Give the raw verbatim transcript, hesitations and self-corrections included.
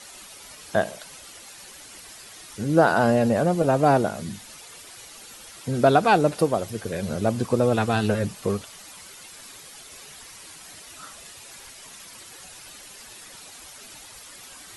لا يعني انا بلعبها على بلعبها على اللابتوب على فكره، يعني اللاب دي كلها بلعبها على اللاب برضه.